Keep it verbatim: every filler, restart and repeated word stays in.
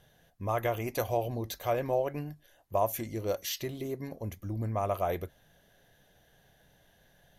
Margarethe Hormuth-Kallmorgen war für ihre Stillleben und Blumenmalerei bekannt.